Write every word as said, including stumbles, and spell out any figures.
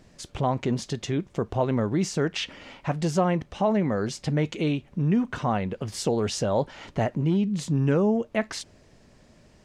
Planck Institute for Polymer Research have designed polymers to make a new kind of solar cell that needs no extra